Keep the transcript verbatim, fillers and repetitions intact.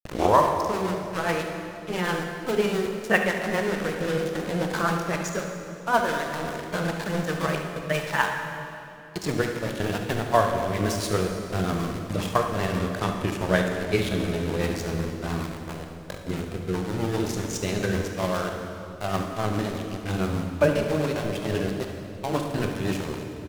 right, and putting Second Amendment regulation in the context of other amendments and the kinds of rights that they have. It's a great question, and a hard one. I mean, this is sort of um, the heartland of constitutional rights litigation in many ways, and um, you know, the, the rules and standards are um, are many. Um, but I think one way to understand it is almost kind of visually.